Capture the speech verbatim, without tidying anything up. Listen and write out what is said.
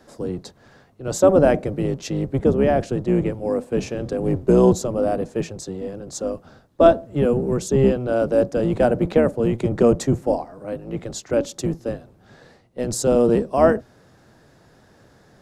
fleet. You know, some of that can be achieved because we actually do get more efficient and we build some of that efficiency in. And so, but, you know, we're seeing uh, that uh, you got to be careful. You can go too far, right? And you can stretch too thin. And so the art